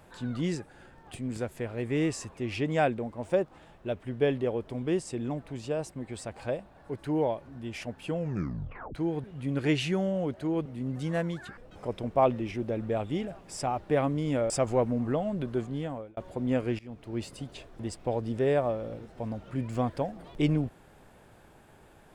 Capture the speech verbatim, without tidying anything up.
qui me disent « tu nous as fait rêver, c'était génial ». Donc en fait, la plus belle des retombées, c'est l'enthousiasme que ça crée autour des champions, autour d'une région, autour d'une dynamique. Quand on parle des Jeux d'Albertville, ça a permis à Savoie-Mont-Blanc de devenir la première région touristique des sports d'hiver pendant plus de vingt ans. Et nous,